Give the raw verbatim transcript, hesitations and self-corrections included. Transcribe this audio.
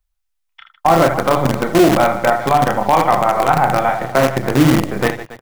Arvete tasumise kuupäev peaks langema palgapäeva lähedale, et vältida viiviste tekkimist.